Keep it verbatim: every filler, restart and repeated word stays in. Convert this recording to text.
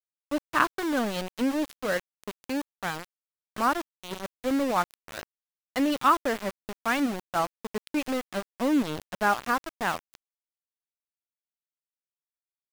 With half a million English words to choose from, modesty has been the watchword, and the author has confined himself to the treatment of only about half a thousand.